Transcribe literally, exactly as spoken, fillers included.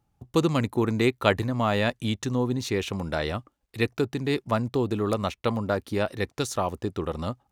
മുപ്പത് മണിക്കൂറിന്റെ കഠിനമായ ഈറ്റുനോവിന് ശേഷമുണ്ടായ, രക്തത്തിന്റെ വൻതോതിലുള്ള നഷ്ടമുണ്ടാക്കിയ രക്തസ്രാവത്തെ തുടർന്ന്